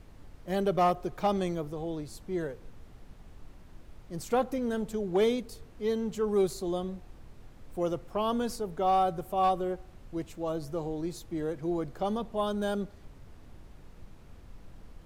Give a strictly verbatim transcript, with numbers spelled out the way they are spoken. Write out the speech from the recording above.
and about the coming of the Holy Spirit, instructing them to wait in Jerusalem for the promise of God the Father, which was the Holy Spirit, who would come upon them